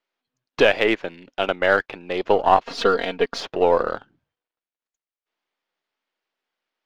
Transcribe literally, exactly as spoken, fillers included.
De Haven, an American naval officer and explorer.